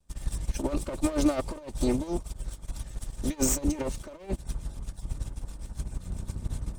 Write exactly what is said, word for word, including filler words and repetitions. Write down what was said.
чтобы он как можно аккуратнее был, без задиров коры.